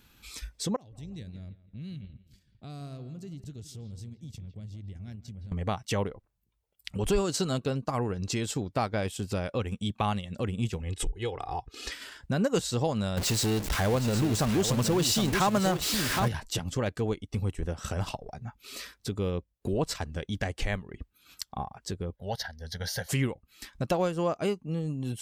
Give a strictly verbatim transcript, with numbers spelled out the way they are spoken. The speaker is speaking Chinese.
什么老经典呢？嗯，呃，我们这集这个时候呢，是因为疫情的关系，两岸基本上没办法交流。我最后一次呢跟大陆人接触，大概是在二零一八年、二零一九年左右了啊。那那个时候呢，其实台湾的路上有什么车会吸引他们呢？哎呀，讲出来各位一定会觉得很好玩啊。这个国产的一代 Camry。啊，这个国产的这个 Cefiro， 那大家会说，哎，嗯，